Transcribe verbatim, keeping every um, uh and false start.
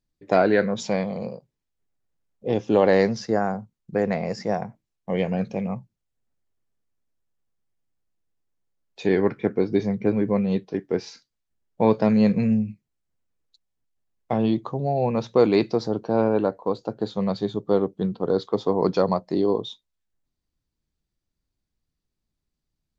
Italia, no sé, eh, Florencia, Venecia, obviamente no. Sí, porque pues dicen que es muy bonito y pues, o también mm, hay como unos pueblitos cerca de la costa que son así súper pintorescos o llamativos.